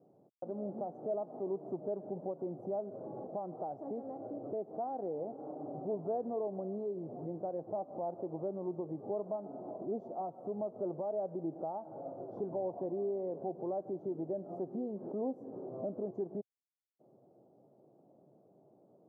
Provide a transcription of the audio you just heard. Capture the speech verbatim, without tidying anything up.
Avem un castel absolut superb cu un potențial fantastic pe care Guvernul României, din care fac parte, Guvernul Ludovic Orban, își asumă că îl va reabilita și îl va oferi populației și, evident, să fie inclus într-un circuit